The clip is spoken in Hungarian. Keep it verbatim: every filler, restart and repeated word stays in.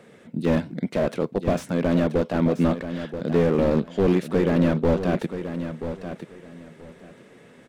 ugye keletről Popászna irányából támadnak, délről Horlivka irányából, tehát